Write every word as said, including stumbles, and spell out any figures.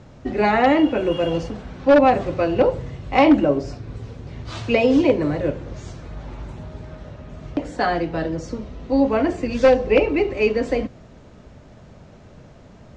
Grand பல்லு பாருங்க, சூப்பரா இருக்கு பல்லு. அண்ட் பிளவுஸ் பிளெயின்ல இந்த மாதிரி வரும். நெக்ஸ்ட் சாரி பாருங்க, சூப்பரான silver grey with either side